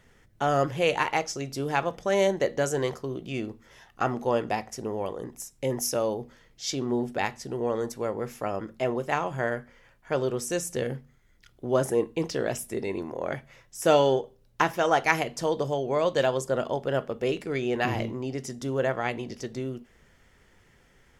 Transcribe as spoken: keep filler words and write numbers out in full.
um, hey, I actually do have a plan that doesn't include you. I'm going back to New Orleans. And so she moved back to New Orleans, where we're from. And without her, her little sister wasn't interested anymore. So I felt like I had told the whole world that I was going to open up a bakery, and mm-hmm. I had needed to do whatever I needed to do.